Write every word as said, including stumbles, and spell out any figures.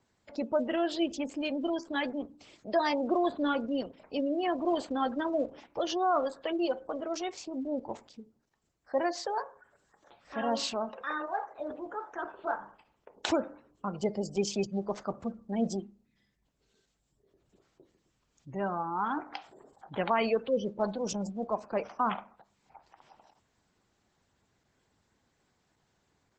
Подружить, если им грустно одним. Да, им грустно одним, и мне грустно одному. Пожалуйста, Лев, подружи все буковки. Хорошо? Хорошо. А вот буковка П. П. А где-то здесь есть буковка П. Найди. Да. Давай ее тоже подружим с буковкой А.